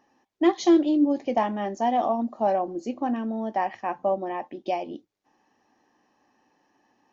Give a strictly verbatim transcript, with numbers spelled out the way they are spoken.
نقشم این بود که در منظر عام کارآموزی کنم و در خفا مربیگری.